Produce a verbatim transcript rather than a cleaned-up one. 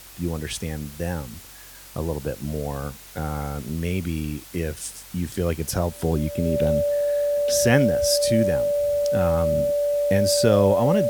you understand them a little bit more. Uh, maybe if you feel like it's helpful, you can even send this to them. Um, and so I want to